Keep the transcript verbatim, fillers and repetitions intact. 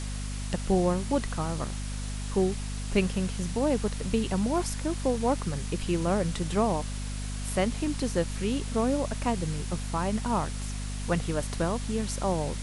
a poor woodcarver, who, thinking his boy would be a more skilful workman if he learned to draw, sent him to the Free Royal Academy of Fine Arts when he was twelve years old.